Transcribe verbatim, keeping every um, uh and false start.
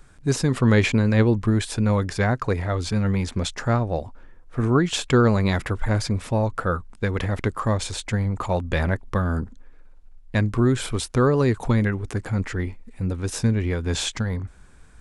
This information enabled Bruce to know exactly how his enemies must travel, for to reach Stirling after passing Falkirk, they would have to cross a stream called Bannock Burn, and Bruce was thoroughly acquainted with the country in the vicinity of this stream.